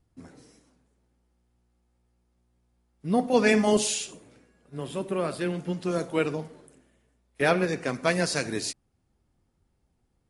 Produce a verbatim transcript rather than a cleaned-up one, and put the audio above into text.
No podemos nosotros hacer un punto de acuerdo que hable de campañas agresivas